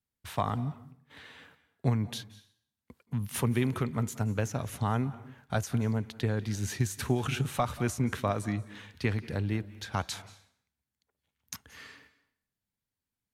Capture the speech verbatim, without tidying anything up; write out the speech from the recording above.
erfahren. Und von wem könnte man es dann besser erfahren, als von jemand, der dieses historische Fachwissen quasi direkt erlebt hat.